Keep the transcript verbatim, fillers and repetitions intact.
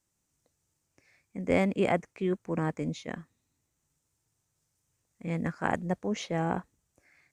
And then, i-add queue po natin siya. Ayan, naka-add na po siya.